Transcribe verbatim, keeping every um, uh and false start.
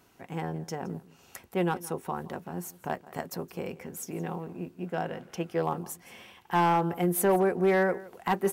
and um, they're not so fond of us, but that's okay, because, you know, you, you got to take your lumps. Um, and so we're, we're at this